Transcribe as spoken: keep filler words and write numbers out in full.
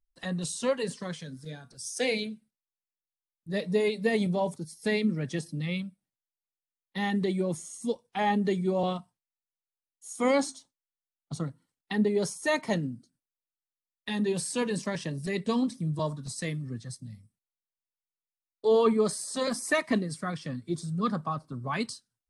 and the third instruction, they are the same. They they, they involve the same register name, and your and your first, sorry, and your second and your third instructions, they don't involve the same register name. Or your second instruction, it is not about the write,